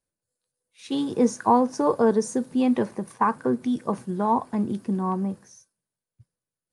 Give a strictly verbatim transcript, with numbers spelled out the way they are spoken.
She is also a recipient of the Faculty of Law and Economics.